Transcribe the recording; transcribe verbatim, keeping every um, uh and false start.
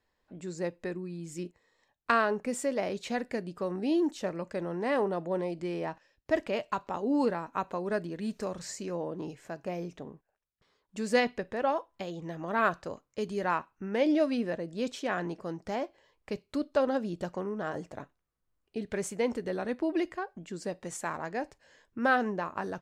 Giuseppe Ruisi, anche se lei cerca di convincerlo che non è una buona idea, perché ha paura, ha paura di ritorsioni, Vergeltung. Giuseppe però è innamorato e dirà: meglio vivere dieci anni con te che tutta una vita con un'altra. Il Presidente della Repubblica, Giuseppe Saragat, manda alla